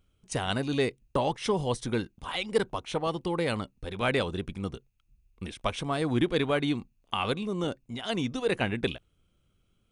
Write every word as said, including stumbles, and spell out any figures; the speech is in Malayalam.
ചാനലിലെ ടോക്ക് ഷോ ഹോസ്റ്റുകൾ ഭയങ്കര പക്ഷപാതത്തോടെയാണ് പരിപാടി അവതരിപ്പിക്കുന്നത്. നിഷ്പക്ഷമായ ഒരു പരിപാടിയും അവരിൽ നിന്ന് ഞാൻ ഇതുവരെ കണ്ടിട്ടില്ല.